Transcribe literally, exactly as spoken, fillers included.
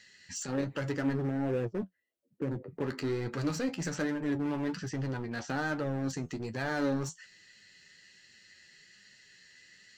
saben prácticamente nada de eso, pero porque, pues no sé, quizás en algún momento se sienten amenazados, intimidados.